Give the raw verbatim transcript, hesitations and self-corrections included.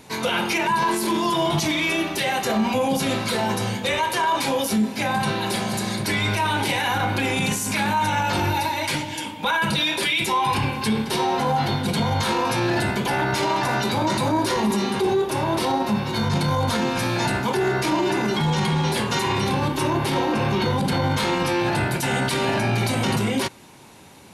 Пока звучит эта музыка, эта музыка, ты ко мне близка. One, two, three, one, two,